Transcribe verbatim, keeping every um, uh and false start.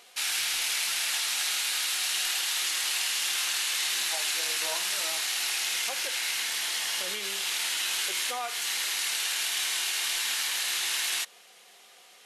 Wrong here, huh? Touch it. I mean, it's not